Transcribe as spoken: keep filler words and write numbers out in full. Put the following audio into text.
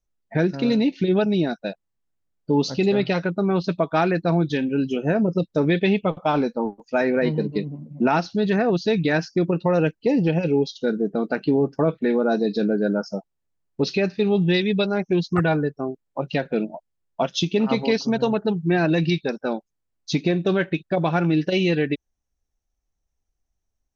Health के लिए हाँ। नहीं, फ्लेवर नहीं आता है। तो उसके लिए अच्छा। मैं क्या करता हूँ, मैं उसे पका लेता हूँ जनरल जो है, मतलब तवे पे ही पका लेता हूँ फ्राई व्राई हम्म हम्म करके। हम्म हम्म, हम्म। लास्ट में जो है उसे गैस के ऊपर थोड़ा रख के जो है रोस्ट कर देता हूँ, ताकि वो थोड़ा फ्लेवर आ जाए जला जला सा। उसके बाद फिर वो ग्रेवी बना के उसमें डाल देता हूँ, और क्या करूँगा। और चिकन हाँ के वो केस तो में तो है। मतलब मैं अलग ही करता हूँ। चिकन तो मैं टिक्का बाहर मिलता ही है रेडी,